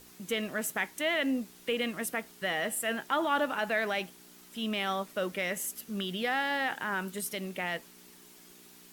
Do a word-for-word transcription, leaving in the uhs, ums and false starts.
didn't respect it, and they didn't respect this. And a lot of other, like, female-focused media um, just didn't get